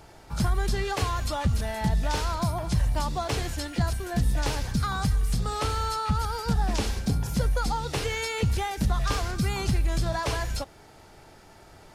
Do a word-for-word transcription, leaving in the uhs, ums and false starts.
Coming to your heart, but mad low. Competition, just listen. I'm smooth. Sister O G, gangsta R and B, kicking to that West Coast.